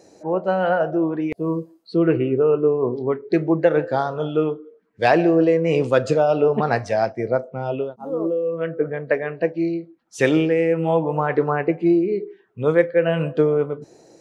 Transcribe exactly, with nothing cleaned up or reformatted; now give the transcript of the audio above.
పోతా దూరి చూడు హీరోలు ఒట్టి బుడ్డరు కానులు వాల్యూ లేని వజ్రాలు మన జాతి రత్నాలు అల్లు అంటూ గంట గంటకి చెల్లే మోగు మాటి మాటికి నువ్వెక్కడంటూ